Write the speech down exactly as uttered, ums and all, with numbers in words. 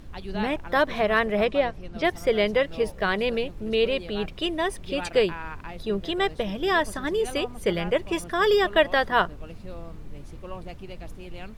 मैं तब हैरान रह गया जब सिलेंडर खिसकाने में मेरे पीठ की नस खिंच गई, क्योंकि मैं पहले आसानी से सिलेंडर खिसका लिया करता था।